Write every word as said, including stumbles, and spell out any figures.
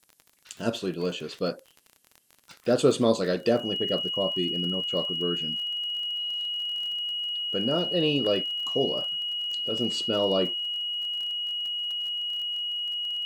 Absolutely delicious. But that's what it smells like. I definitely pick up the coffee in the milk chocolate version. But not any, like, cola. Doesn't smell like